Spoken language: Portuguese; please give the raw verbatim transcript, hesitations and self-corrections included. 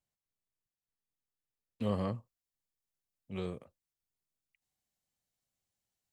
Aham. Le-